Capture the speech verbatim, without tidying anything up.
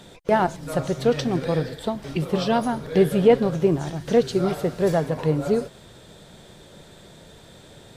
Ja sa petročlanom porodicom izdržavam bez jednog dinara. Treći mjesec predat za penziju.